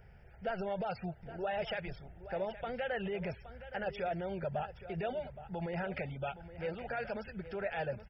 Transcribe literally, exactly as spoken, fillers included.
za zama ba su ruwa ya shafe su. Kamar bangaren Lagos ana cewa nan gaba idan ba mu yi hankali ba, yanzu kaga kamar su Victoria Island